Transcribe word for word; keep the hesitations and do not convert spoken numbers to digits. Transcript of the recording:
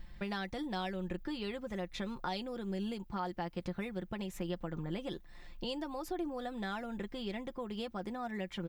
தமிழ்நாட்டில் நாளொன்றுக்கு எழுபது லட்சம் ஐநூறு மில்லி பால் பாக்கெட்டுகள் விற்பனை செய்யப்படும் நிலையில் இந்த மோசடி மூலம் நாளொன்றுக்கு இரண்டு கோடியே பதினாறு லட்சம்